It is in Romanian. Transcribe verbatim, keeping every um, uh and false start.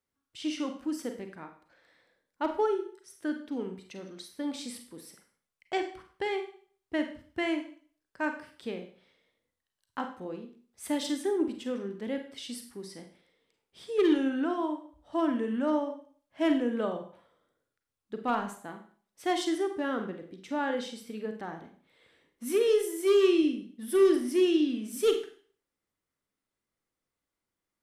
și și-o puse pe cap. Apoi stătu în piciorul stâng și spuse: Ep-pe, pep-pe, cac-che. Apoi se așeză în piciorul drept și spuse: Hil-lo, hol-lo, hel-lo. După asta se așeză pe ambele picioare și strigă tare: Zi-zi, zu-zi, zic!